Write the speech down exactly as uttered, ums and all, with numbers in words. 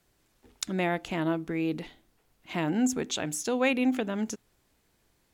Americana breed hens, which I'm still waiting for them to